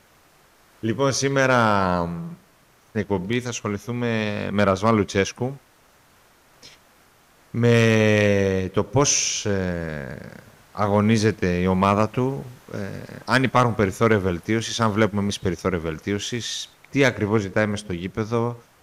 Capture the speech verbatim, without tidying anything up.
Λοιπόν, σήμερα στην εκπομπή θα ασχοληθούμε με Ρασβάν Λουτσέσκου, με το πώς ε, αγωνίζεται η ομάδα του, ε, αν υπάρχουν περιθώρια βελτίωσης, αν βλέπουμε εμείς περιθώρια βελτίωσης, τι ακριβώς ζητάει μες στο γήπεδο,